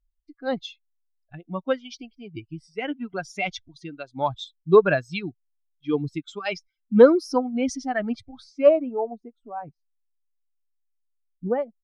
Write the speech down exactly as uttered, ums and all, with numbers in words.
significante. Uma coisa a gente tem que entender, que esse zero vírgula sete por cento das mortes no Brasil de homossexuais não são necessariamente por serem homossexuais. Não é